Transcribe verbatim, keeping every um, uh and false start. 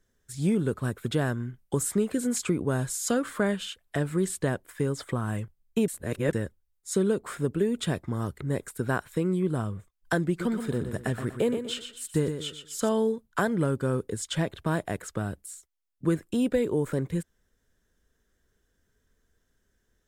You look like the gem, or sneakers and streetwear so fresh, every step feels fly. It's get it. So look for the blue check mark next to that thing you love, and be confident that every inch, stitch, sole, and logo is checked by experts. With eBay Authenticity.